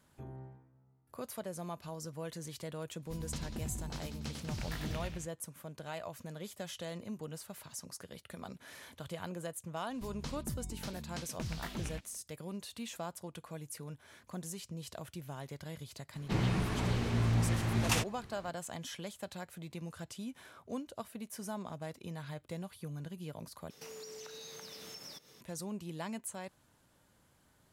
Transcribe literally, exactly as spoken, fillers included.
Kurz vor der Sommerpause wollte sich der Deutsche Bundestag gestern eigentlich noch um die Neubesetzung von drei offenen Richterstellen im Bundesverfassungsgericht kümmern. Doch die angesetzten Wahlen wurden kurzfristig von der Tagesordnung abgesetzt. Der Grund, die schwarz-rote Koalition konnte sich nicht auf die Wahl der drei Richterkandidaten verständigen. Aus Sicht vieler Beobachter war das ein schlechter Tag für die Demokratie und auch für die Zusammenarbeit innerhalb der noch jungen Regierungskoalition. Personen, die lange Zeit